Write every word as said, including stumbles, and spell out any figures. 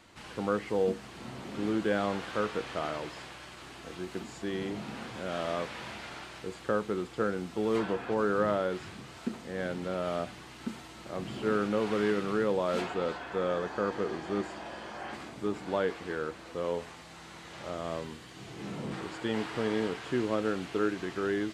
commercial glue down carpet tiles. As you can see, uh, this carpet is turning blue before your eyes, and uh, I'm sure nobody even realized that uh, the carpet was this this light here. So um, the steam cleaning was two hundred thirty degrees.